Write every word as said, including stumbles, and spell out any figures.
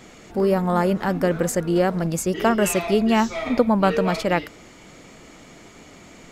yang lain agar bersedia menyisihkan rezekinya untuk membantu masyarakat.